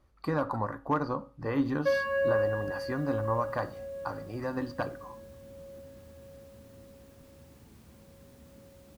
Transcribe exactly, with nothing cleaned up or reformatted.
Queda como recuerdo de ellos la denominación de la nueva calle, Avenida del Talgo.